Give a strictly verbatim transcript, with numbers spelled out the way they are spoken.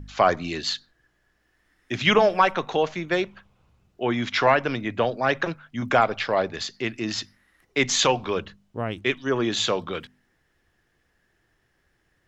five years. If you don't like a coffee vape, or you've tried them and you don't like them, you got to try this. It is, it's so good. Right. It really is so good.